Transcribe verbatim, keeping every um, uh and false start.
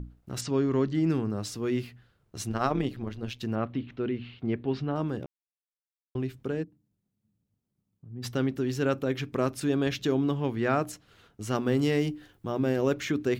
na svoju rodinu, na svojich známych, možno ešte na tých, ktorých nepoznáme. Vpred. Miestami to vyzerá tak, že pracujeme ešte o mnoho viac za menej, máme lepšiu techniku,